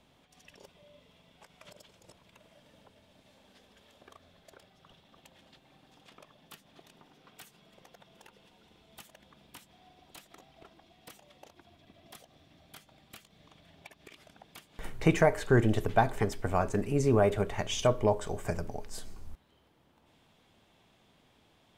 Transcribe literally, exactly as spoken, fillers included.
T-track screwed into the back fence provides an easy way to attach stop blocks or featherboards.